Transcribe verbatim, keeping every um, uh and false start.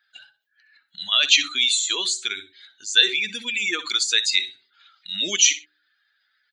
Мачеха и сестры завидовали ее красоте. Муч...